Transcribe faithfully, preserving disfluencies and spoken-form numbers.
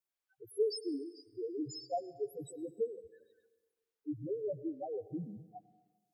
The first thing is there is some difference in opinion. It may not be my opinion,